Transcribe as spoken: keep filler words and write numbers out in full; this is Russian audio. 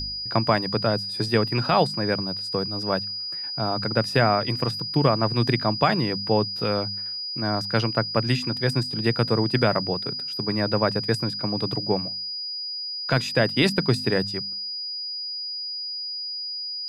компании пытаются все сделать in-house, наверное, это стоит назвать, когда вся инфраструктура, она внутри компании под, скажем так, под личной ответственностью людей, которые у тебя работают, чтобы не отдавать ответственность кому-то другому. Как считаете, есть такой стереотип?